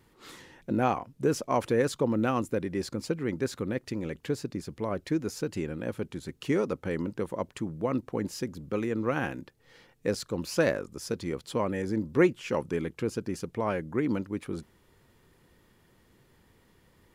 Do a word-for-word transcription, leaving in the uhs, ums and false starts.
And now, this after Eskom announced that it is considering disconnecting electricity supply to the city in an effort to secure the payment of up to one point six billion rand. Eskom says the city of Tshwane is in breach of the electricity supply agreement, which was